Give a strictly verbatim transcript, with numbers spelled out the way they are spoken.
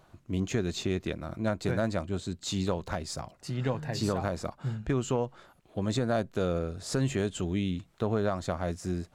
明确的切点啊。那简单讲就是肌肉太少，肌肉太少，肌肉太少。嗯、譬如说，我们现在的升学主义都会让小孩子